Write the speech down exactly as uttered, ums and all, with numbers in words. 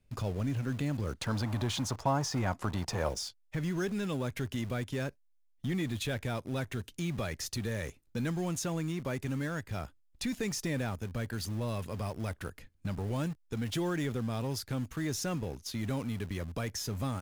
Call one eight hundred gambler. Terms and conditions apply. See app for details. Have you ridden an electric e-bike yet? You need to check out Lectric E-Bikes today, the number one selling e-bike in America. Two things stand out that bikers love about Lectric. Number one, the majority of their models come pre-assembled, so you don't need to be a bike savant